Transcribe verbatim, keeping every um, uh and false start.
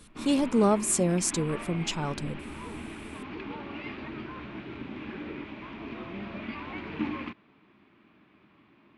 He had loved Sarah Stewart from childhood.